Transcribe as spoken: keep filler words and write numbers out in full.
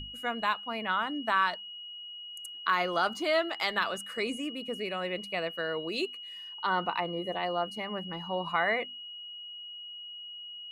from that point on that I loved him, and that was crazy because we'd only been together for a week. Um, but I knew that I loved him with my whole heart.